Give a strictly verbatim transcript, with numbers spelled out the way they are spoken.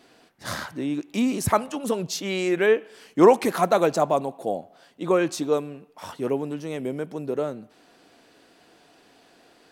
이 삼중성취를 이렇게 가닥을 잡아놓고 이걸 지금 여러분들 중에 몇몇 분들은